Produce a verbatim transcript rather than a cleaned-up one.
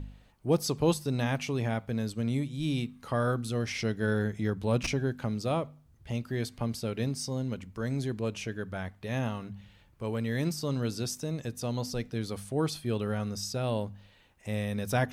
What's supposed to naturally happen is when you eat carbs or sugar, your blood sugar comes up, pancreas pumps out insulin, which brings your blood sugar back down. But when you're insulin resistant, it's almost like there's a force field around the cell, and it's actually